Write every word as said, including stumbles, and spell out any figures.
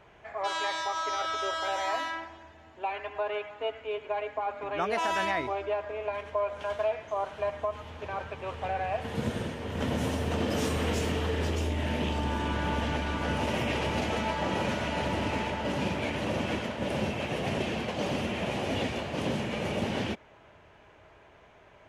और प्लेटफॉर्म किनारे पे दूर खड़े रहे। लाइन नंबर एक से तेज गाड़ी पास हो रही है, कोई भी यात्री लाइन क्रॉस न करे और प्लेटफॉर्म किनारे पे दूर खड़े रहे।